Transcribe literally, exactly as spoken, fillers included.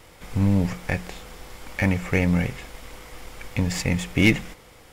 move at any frame rate in the same speed.